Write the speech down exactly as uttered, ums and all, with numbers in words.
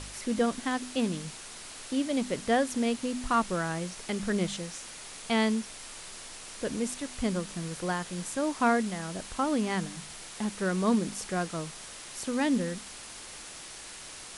who don't have any, even if it does make me pauperized and pernicious, and—" But Mister Pendleton was laughing so hard now that Pollyanna, after a moment's struggle, surrendered.